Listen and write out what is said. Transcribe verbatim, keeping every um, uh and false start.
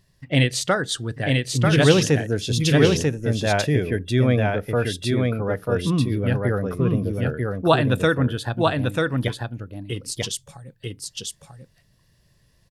And it starts with that. And it starts. You really say that there's just you two. Really say that there's just two. If you're doing the first two correctly, first two, and you're including the third. Well, and the third one just happens. Well, and the third one just happens organically. It's just part of it. It's just part of it.